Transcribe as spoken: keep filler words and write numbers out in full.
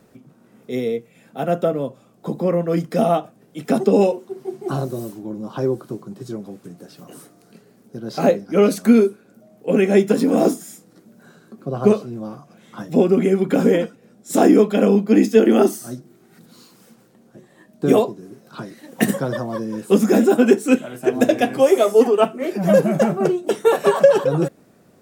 えー、あなたの心のイカイカとあなたの心の敗北トークンテチロンがお送りいたします。よろしくお願いします。はい、よろしくお願いいたします。この配信は、はい、ボードゲームカフェ採用からお送りしております。はい。はい、というわけで、はい、お疲れ様です。お疲れ様です。なんか声が戻らない。